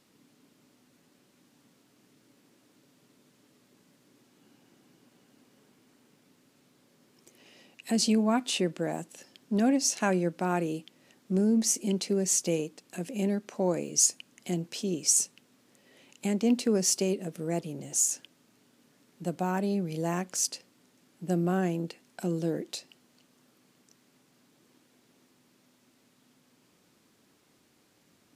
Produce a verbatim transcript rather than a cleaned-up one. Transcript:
As you watch your breath, notice how your body moves into a state of inner poise and peace, and into a state of readiness. The body relaxed, the mind alert.